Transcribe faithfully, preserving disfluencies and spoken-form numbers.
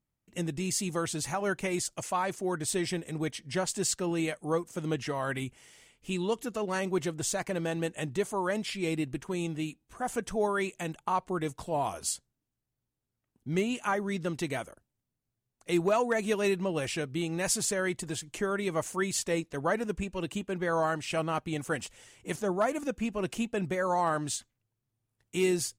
In the D C versus Heller case, a five four decision in which Justice Scalia wrote for the majority, he looked at the language of the Second Amendment and differentiated between the prefatory and operative clause. Me, I read them together. A well-regulated militia being necessary to the security of a free state, the right of the people to keep and bear arms shall not be infringed. If the right of the people to keep and bear arms is